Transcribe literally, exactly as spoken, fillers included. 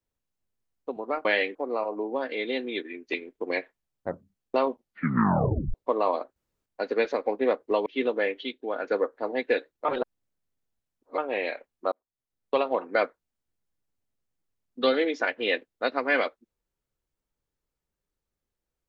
สมมติว่าแปลงคนเรารู้ว่าเอเลี่ยนมีอยู่จริงๆถูกไหมครับแล้วคนเราอ่ะอาจจะเป็นสังคมที่แบบเราขี้ระแวงขี้กลัวอาจจะแบบทำให้เกิดเวลาว่าไงอ่ะแบบตัวละหนแบบโดยไม่มีสาเหตุแล้วทำให้แบบ